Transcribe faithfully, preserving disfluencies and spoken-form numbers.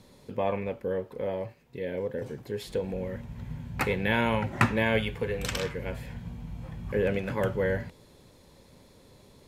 The bottom that broke. Oh, yeah, whatever. There's still more. Okay, now, now you put in the hard drive. Or, I mean, the hardware.